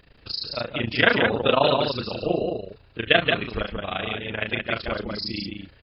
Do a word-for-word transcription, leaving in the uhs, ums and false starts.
uh, in general, but all of us as a whole, they're definitely threatened by, and I think that's why we see